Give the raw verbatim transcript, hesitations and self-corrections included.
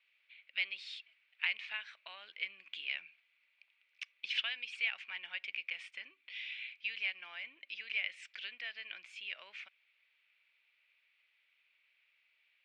wenn ich einfach all in gehe. Ich freue mich sehr auf meine heutige Gästin, Julia Neun. Julia ist Gründerin und C E O von